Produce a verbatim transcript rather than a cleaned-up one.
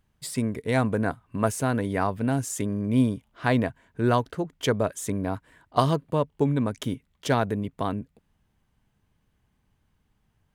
ꯁꯤꯡ ꯑꯌꯥꯝꯕꯅ ꯃꯁꯥꯅ ꯌꯥꯚꯥꯅꯥꯁꯤꯡꯅꯤ ꯍꯥꯏꯅ ꯂꯥꯎꯊꯣꯛꯆꯕꯁꯤꯡꯅ ꯑꯍꯛꯄ ꯄꯨꯝꯅꯃꯛꯀꯤ ꯆꯥꯗ ꯅꯤꯄꯥꯟ